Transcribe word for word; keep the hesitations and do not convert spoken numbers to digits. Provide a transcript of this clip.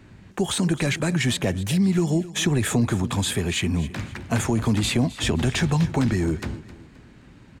pour cent de cashback jusqu'à dix mille euros sur les fonds que vous transférez chez nous. Infos et conditions sur deutsche bank point b e.